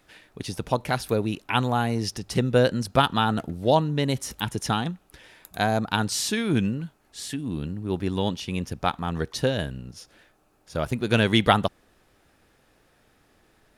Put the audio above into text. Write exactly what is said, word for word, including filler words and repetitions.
which is the podcast where we analysed Tim Burton's Batman one minute at a time. Um, and soon, soon, we will be launching into Batman Returns. So I think we're going to rebrand the